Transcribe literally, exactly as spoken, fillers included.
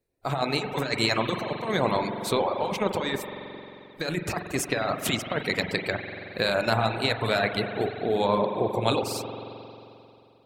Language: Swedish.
han är på väg igenom, då kapar de honom. Så Arsenal tar ju väldigt taktiska frisparkar kan jag tycka, när han är på väg att och, och komma loss.